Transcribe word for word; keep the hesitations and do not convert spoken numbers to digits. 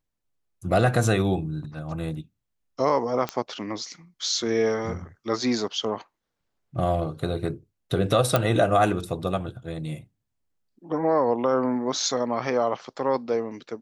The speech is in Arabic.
بقالها كذا يوم الأغنية دي. اه بقالها فترة نازلة، بس هي لذيذة بصراحة. اه كده كده. طب انت اصلا ايه الانواع اللي بتفضلها من الاغاني يعني؟ اه والله، بص انا هي على فترات دايما